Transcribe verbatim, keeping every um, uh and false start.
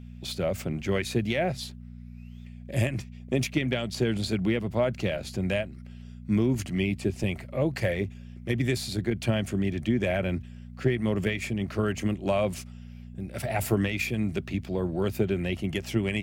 stuff? And Joy said, yes. And then she came downstairs and said, we have a podcast. And that moved me to think, okay, maybe this is a good time for me to do that and create motivation, encouragement, love, and affirmation that people are worth it and they can get through anything.